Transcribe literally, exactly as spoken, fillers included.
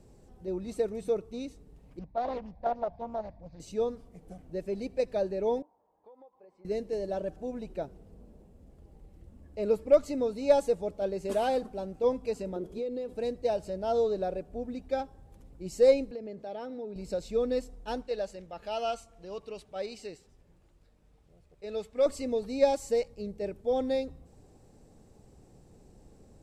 de Ulises Ruiz Ortiz y para evitar la toma de posesión de Felipe Calderón como presidente de la República. En los próximos días se fortalecerá el plantón que se mantiene frente al Senado de la República y se implementarán movilizaciones ante las embajadas de otros países. En los próximos días se interponen